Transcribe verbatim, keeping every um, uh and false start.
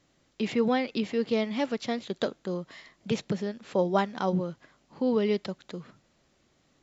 if you want if you can have a chance to talk to this person for one hour who will you talk to